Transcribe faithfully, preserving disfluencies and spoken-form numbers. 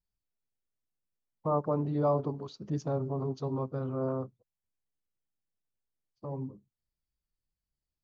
Ma quanti autobus ti servono, insomma, per, eh, insomma.